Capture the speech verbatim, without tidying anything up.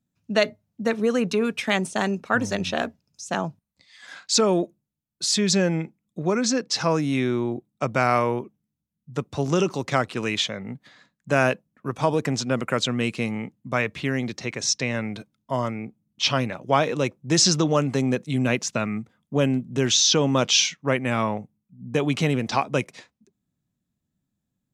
that that really do transcend partisanship. So, so Susan, what does it tell you about the political calculation that Republicans and Democrats are making by appearing to take a stand on China? Why, like, this is the one thing that unites them when there's so much right now that we can't even talk, like,